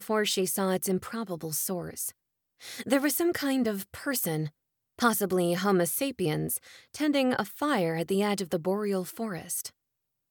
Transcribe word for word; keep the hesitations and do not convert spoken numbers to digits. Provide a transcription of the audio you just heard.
before she saw its improbable source. There was some kind of person, possibly Homo sapiens, tending a fire at the edge of the boreal forest.